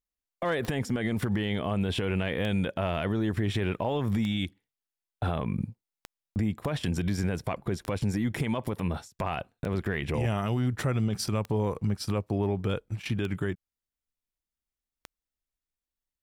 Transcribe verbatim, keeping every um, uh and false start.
All right. Thanks, Megan, for being on the show tonight. And uh, I really appreciated all of the um, the questions, the Dudes and Heads pop quiz questions that you came up with on the spot. That was great, Joel. Yeah, we would try to mix it up a, mix it up a little bit. She did a great